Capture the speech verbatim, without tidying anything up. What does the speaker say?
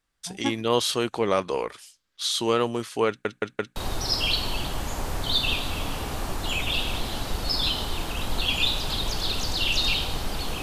y no soy colador. Sueno muy fuerte.